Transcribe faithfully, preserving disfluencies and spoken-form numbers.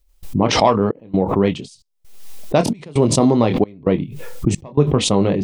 much harder and more courageous. That's because when someone like Wayne Brady, whose public persona is